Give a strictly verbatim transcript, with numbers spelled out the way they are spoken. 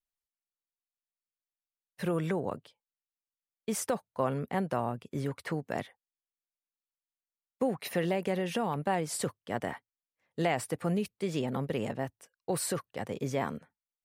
Prolog. I Stockholm en dag i oktober. Bokförläggare Ramberg suckade, läste på nytt igenom brevet och suckade igen.